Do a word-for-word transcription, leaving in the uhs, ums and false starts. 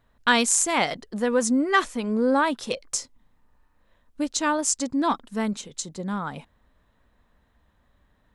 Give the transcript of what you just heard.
I said there was nothing like it, which Alice did not venture to deny.